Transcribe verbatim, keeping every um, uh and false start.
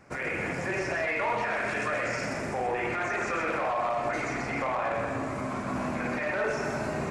Is this a non-championship race for the classic saloon car three sixty-five?